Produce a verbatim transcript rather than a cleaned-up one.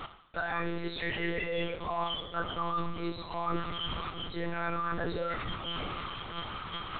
on